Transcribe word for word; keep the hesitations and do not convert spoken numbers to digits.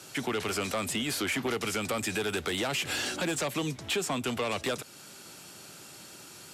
și cu reprezentanții I S U și cu reprezentanții D R de pe Iași. Haideți să aflăm ce s-a întâmplat la piața